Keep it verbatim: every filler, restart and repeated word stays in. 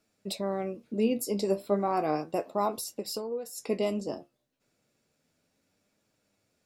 in turn leads into the fermata that prompts the soloist's cadenza.